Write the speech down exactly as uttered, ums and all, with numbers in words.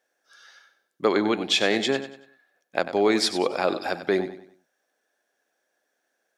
But we wouldn't change it. Our boys have been